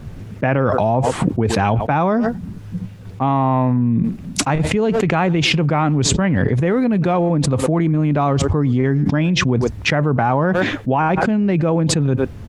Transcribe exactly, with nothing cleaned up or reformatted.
better off without Bauer. Um, I feel like the guy they should have gotten was Springer. If they were going to go into the forty million dollars per year range with, with Trevor Bauer, why couldn't they go into the